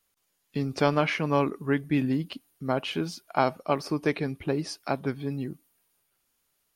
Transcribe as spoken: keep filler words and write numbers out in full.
International rugby league matches have also taken place at the venue.